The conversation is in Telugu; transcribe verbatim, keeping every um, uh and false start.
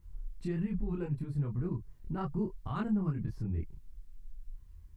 చెర్రీ పువ్వులను చూసినప్పుడు నాకు ఆనందం అనిపిస్తుంది.